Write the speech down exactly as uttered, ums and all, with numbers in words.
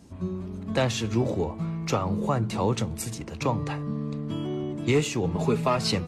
但是如果转换调整自己的状态，也许我们会发现